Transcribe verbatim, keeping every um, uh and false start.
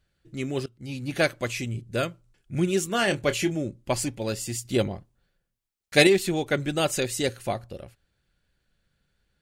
не может ни, никак починить, да? Мы не знаем, почему посыпалась система. Скорее всего, комбинация всех факторов.